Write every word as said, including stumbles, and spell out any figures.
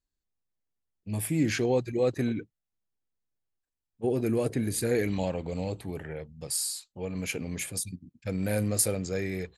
مفيش. هو دلوقتي ال... هو دلوقتي اللي سايق المهرجانات والراب بس، هو اللي مش انه مش فس- فنان مثلا زي